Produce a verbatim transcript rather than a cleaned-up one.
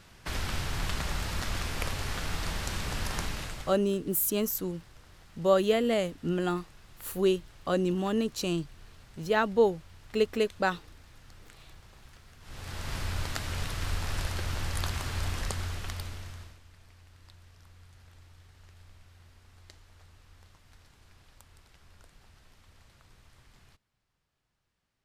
Ɔni nsiesu bɔyɛlɛ mlan fue ɔni mɔ́nɛtsɛ viabo klekle-kpa.